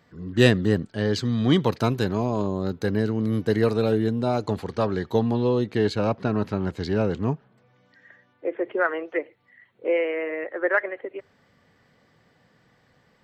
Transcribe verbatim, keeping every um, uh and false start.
Bien, bien. Es muy importante, ¿no? Tener un interior de la vivienda confortable, cómodo y que se adapte a nuestras necesidades, ¿no? Efectivamente. Eh, es verdad que en este tiempo